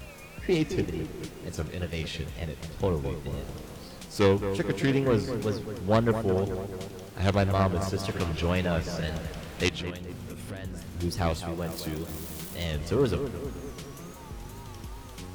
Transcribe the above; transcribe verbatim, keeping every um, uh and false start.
creativity and some innovation, and it totally did. So trick-or-treating was, was wonderful. I had my mom and sister come join us, and they joined the friends whose house we went to, and so it was a